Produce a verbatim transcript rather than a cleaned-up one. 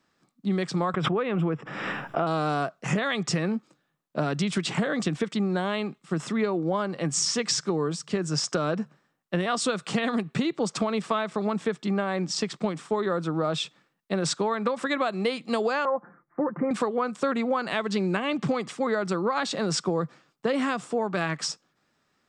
You mix Marcus Williams with uh, Harrington, uh, Dietrich Harrington, fifty-nine for three oh one and six scores. Kid's a stud. And they also have Cameron Peoples, twenty-five for one fifty-nine, six point four yards a rush and a score. And don't forget about Nate Noel, fourteen for one thirty-one, averaging nine point four yards a rush and a score. They have four backs